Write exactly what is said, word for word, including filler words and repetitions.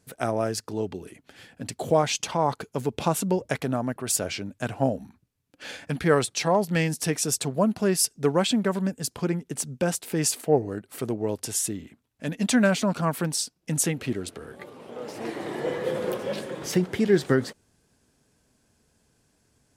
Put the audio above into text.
of allies globally and to quash talk of a possible economic recession at home. N P R's Charles Maynes takes us to one place the Russian government is putting its best face forward for the world to see: an international conference in Saint Petersburg. Saint Petersburg's